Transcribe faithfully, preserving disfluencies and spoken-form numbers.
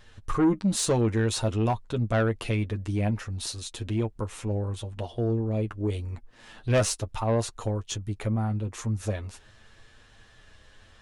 Prudent soldiers had locked and barricaded the entrances to the upper floors of the whole right wing, lest the palace court should be commanded from thence.